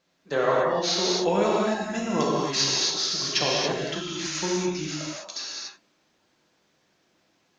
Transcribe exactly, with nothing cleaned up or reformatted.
There are also oil and mineral resources which are yet to be fully developed.